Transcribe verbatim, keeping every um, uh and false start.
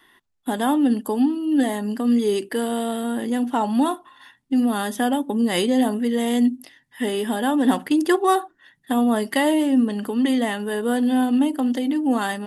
Hồi đó mình cũng làm công việc ờ, văn phòng á, nhưng mà sau đó cũng nghỉ để làm freelance. Thì hồi đó mình học kiến trúc á, xong rồi cái mình cũng đi làm về bên ờ, mấy công ty nước ngoài.